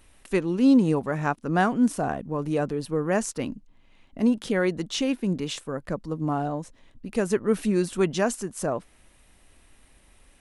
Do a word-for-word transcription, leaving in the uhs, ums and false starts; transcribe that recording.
Fidilini over half the mountainside while the others were resting, and he carried the chafing dish for a couple of miles because it refused to adjust itself.